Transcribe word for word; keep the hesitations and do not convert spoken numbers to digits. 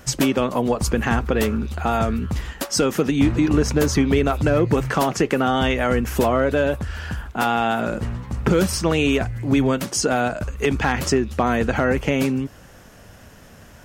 speed on, on what's been happening. Um, so for the you, you listeners who may not know, both Kartik and I are in Florida. Uh, personally, we weren't uh, impacted by the hurricane.